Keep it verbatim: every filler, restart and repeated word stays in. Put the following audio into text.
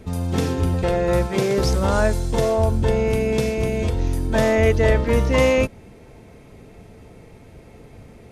He gave his life for me, made everything